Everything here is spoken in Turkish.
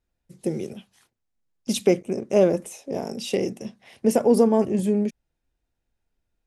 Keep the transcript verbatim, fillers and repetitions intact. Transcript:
Gittim yine. Hiç bekle. Evet yani şeydi. Mesela o zaman üzülmüş.